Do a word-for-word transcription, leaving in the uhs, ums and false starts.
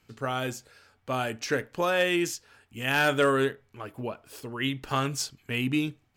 surprised by trick plays. Yeah, there were like, what, three punts, maybe?